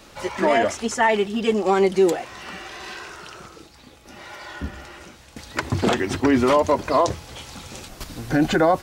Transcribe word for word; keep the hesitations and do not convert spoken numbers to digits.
Max decided he didn't want to do it. I can squeeze it off up top, pinch it off.